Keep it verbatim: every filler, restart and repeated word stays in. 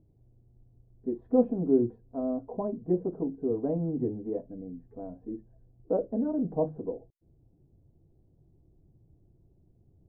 Discussion groups are quite difficult to arrange in Vietnamese classes, but they're not impossible.